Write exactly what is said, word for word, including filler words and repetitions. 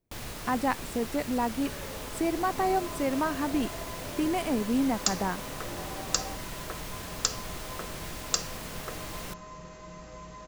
ᱟᱡᱟᱜ ᱥᱮᱪᱮᱫ ᱞᱟᱹᱜᱤᱫ ᱥᱮᱨᱢᱟ ᱛᱟᱭᱚᱢ ᱥᱮᱨᱢᱟ ᱦᱟᱹᱵᱤᱡ ᱛᱤᱱᱟᱹᱜ ᱮ ᱨᱤᱱ ᱟᱠᱟᱫᱟ ᱾